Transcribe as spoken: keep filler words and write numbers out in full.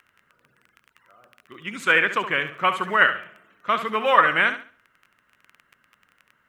You can say it, it's okay. Comes from where? Comes from the Lord, amen?